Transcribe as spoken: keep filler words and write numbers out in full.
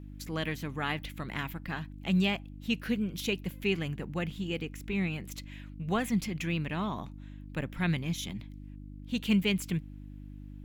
letters arrived from Africa, and yet he couldn't shake the feeling that what he had experienced wasn't a dream at all, but a premonition. He convinced himself